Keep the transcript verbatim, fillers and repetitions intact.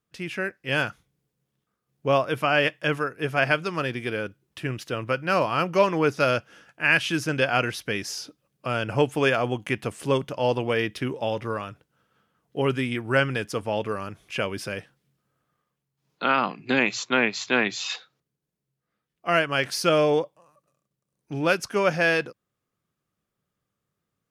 t-shirt. Yeah. Well, if I ever, if I have the money to get a Tombstone, but no, I'm going with uh, Ashes into Outer Space, and hopefully I will get to float all the way to Alderaan, or the remnants of Alderaan, shall we say. Oh, nice, nice, nice. All right, Mike, so let's go ahead.